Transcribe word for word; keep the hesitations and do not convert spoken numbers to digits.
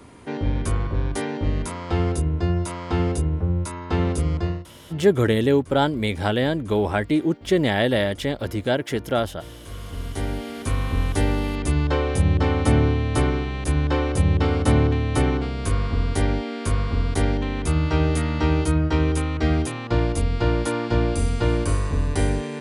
राज्य घडयले उपरांत मेघालयांत गौहाटी उच्च न्यायालयाचें अधिकारक्षेत्र आसा.